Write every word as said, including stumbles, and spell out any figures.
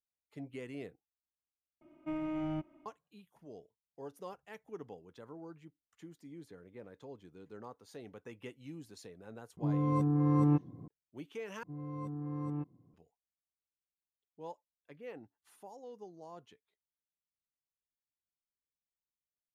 can get in. Not equal, or it's not equitable, whichever word you choose to use there. And again, I told you they're, they're not the same, but they get used the same. And that's why I use it. We can't have. Well, again, follow the logic.